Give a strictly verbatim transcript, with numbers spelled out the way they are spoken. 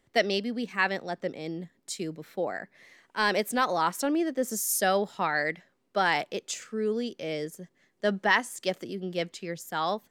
that maybe we haven't let them in to before. Um, it's not lost on me that this is so hard, but it truly is the best gift that you can give to yourself